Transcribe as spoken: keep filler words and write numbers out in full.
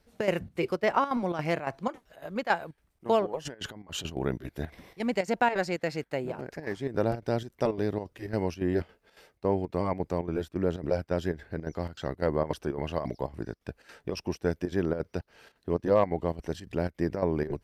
Pertti, kun te aamulla herät, mon, mitä? Pol... No puoli seiskammassa suurin piirtein. Ja miten se päivä siitä sitten jatkuu? No, ei, siitä lähdetään sitten talliin ruokkiin hevosiin ja touhutaan aamutallille. Sitten yleensä lähdetään siinä ennen kahdeksaa käymään vasta juomassa aamukahvit. Että joskus tehtiin silleen, että juotiin aamukahvit ja sitten lähdettiin talliin. Mutta